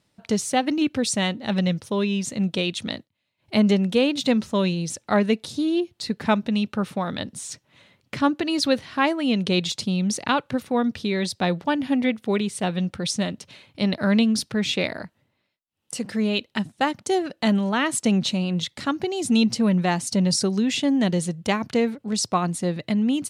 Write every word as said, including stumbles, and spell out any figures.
up to seventy percent of an employee's engagement, and engaged employees are the key to company performance. Companies with highly engaged teams outperform peers by one hundred forty-seven percent in earnings per share. To create effective and lasting change, companies need to invest in a solution that is adaptive, responsive, and meets